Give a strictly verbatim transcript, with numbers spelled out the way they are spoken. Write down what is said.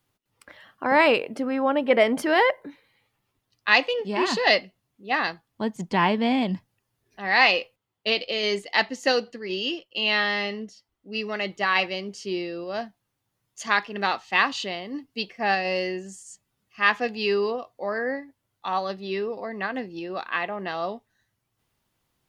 All right. Do we want to get into it? I think yeah. we should. Yeah. Let's dive in. All right. It is episode three, and we want to dive into talking about fashion because half of you or all of you or none of you, I don't know,